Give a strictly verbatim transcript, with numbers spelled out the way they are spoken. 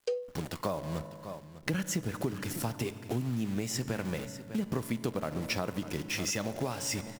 punto com. Grazie per quello che fate ogni mese per me. Ne approfitto per annunciarvi che ci siamo quasi.